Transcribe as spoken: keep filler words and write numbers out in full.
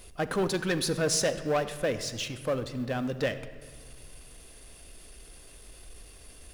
I caught a glimpse of her set white face as she followed him down the deck.